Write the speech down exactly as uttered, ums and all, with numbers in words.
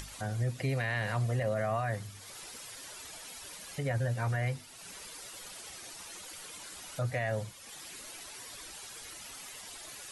À, Milky mà ông bị lừa rồi. Bây giờ tôi đừng ông đi. Ok.